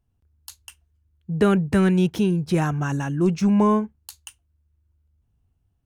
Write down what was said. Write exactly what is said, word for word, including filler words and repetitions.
Dandan ni kí n jẹ àmàlà lójúmọ́.